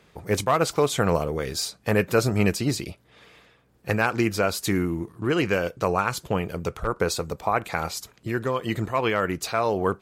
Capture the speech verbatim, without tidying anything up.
It's brought us closer in a lot of ways, and it doesn't mean it's easy. And that leads us to really the the last point of the purpose of the podcast. You're going. You can probably already tell we're